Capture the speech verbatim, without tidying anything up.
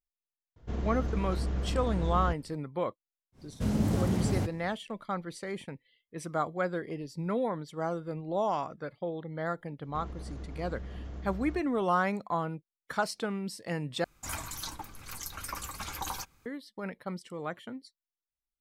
One of the most chilling lines in the book is when you say the national conversation is about whether it is norms rather than law that hold American democracy together. Have we been relying on customs and justice when it comes to elections?